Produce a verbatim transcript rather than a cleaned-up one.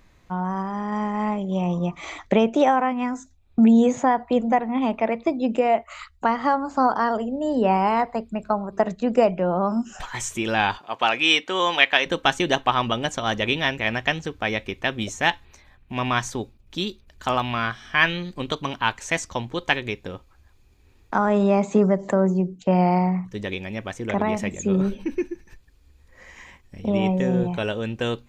Ah, iya iya. Berarti orang yang s bisa pintar nge-hacker itu juga paham soal ini ya, teknik komputer juga dong? Pastilah, apalagi itu mereka itu pasti udah paham banget soal jaringan karena kan supaya kita bisa memasuki kelemahan untuk mengakses komputer gitu. Oh iya sih, betul juga. Itu jaringannya pasti luar Keren biasa jago. sih. Nah, jadi Iya itu iya iya. kalau untuk